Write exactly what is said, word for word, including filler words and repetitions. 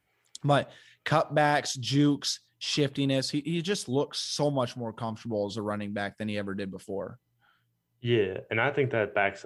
But cutbacks, jukes, shiftiness, he, he just looks so much more comfortable as a running back than he ever did before. Yeah, and I think that backs